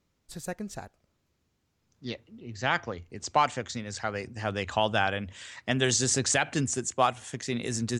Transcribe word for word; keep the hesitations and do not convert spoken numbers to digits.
It's a second set. Yeah, exactly. It's spot fixing is how they how they call that, and and there's this acceptance that spot fixing isn't